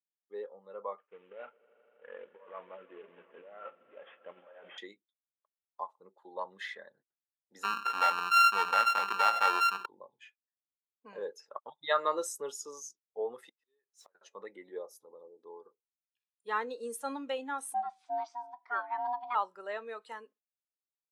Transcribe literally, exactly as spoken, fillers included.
ve onlara baktığımda, eee, bu adamlar diyorum mesela gerçekten bayağı bir şey aklını kullanmış yani. Bizim kullandığımız sınırdan sanki daha fazlasını kullanmış. Hı. Evet ama bir yandan da sınırsız olma fikri saçma da geliyor aslında bana da doğru. Yani insanın beyni aslında sınırsızlık kavramını bile algılayamıyorken